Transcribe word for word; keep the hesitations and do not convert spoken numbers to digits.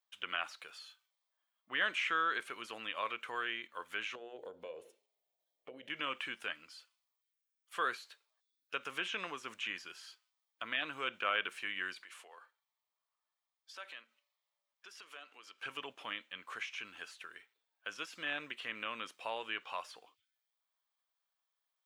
to Damascus. We aren't sure if it was only auditory or visual or both, but we do know two things. First, that the vision was of Jesus, a man who had died a few years before. Second, this event was a pivotal point in Christian history, as this man became known as Paul the Apostle.